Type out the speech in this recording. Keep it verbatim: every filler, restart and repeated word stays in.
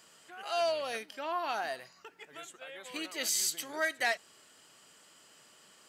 Oh my god! I guess, I guess he destroyed that.